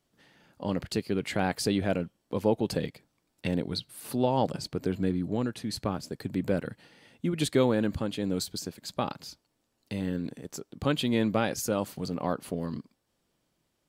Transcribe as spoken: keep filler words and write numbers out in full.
on a particular track, say you had a, a vocal take and it was flawless, but there's maybe one or two spots that could be better, you would just go in and punch in those specific spots. And it's punching in by itself was an art form